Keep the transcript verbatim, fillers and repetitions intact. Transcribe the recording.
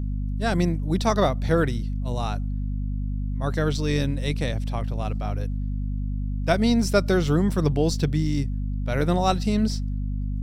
Yeah, I mean, we talk about parity a lot. Mark Eversley and A K have talked a lot about it. That means that there's room for the Bulls to be better than a lot of teams.